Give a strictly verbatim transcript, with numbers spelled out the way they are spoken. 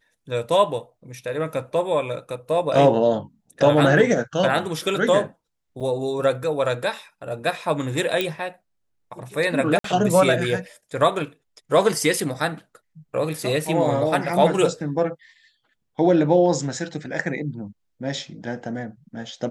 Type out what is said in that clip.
ده طابة مش تقريبا كانت طابة ولا كانت طابة طابة، ايوه. اه كان طابة، ما هي عنده رجعت كان طابة. عنده مشكلة رجعت. طابة. و- و- ورجع ورجعها رجعها من غير اي حاجة. حرفيا لا رجعها حرب ولا بسي اي بي. حاجة. الراجل راجل سياسي محنك. راجل صح، سياسي هو م- هو محنك محمد عمره. حسني مبارك هو اللي بوظ مسيرته في الاخر ابنه. ماشي، ده تمام، ماشي. طب